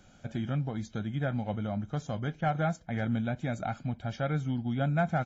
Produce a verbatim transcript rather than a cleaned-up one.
ایران با ایستادگی در مقابل آمریکا ثابت کرده است اگر ملتی از اخم و تشر زورگویان نترسد